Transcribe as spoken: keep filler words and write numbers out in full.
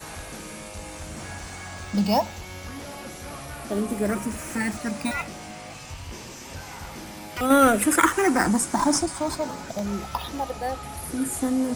بجد؟ طب انت جربتي تدفعي اكتر كام؟ اه صوص احمر بقى، بس بحس الصوص ال- الاحمر ده فيه سن